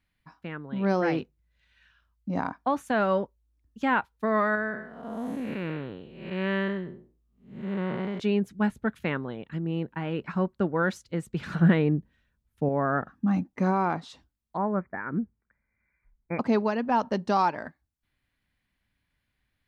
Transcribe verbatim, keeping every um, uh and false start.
family. Really? Right. Yeah. Also, yeah, for Jean's Westbrook family. I mean, I hope the worst is behind for my gosh, all of them. Okay, what about the daughter?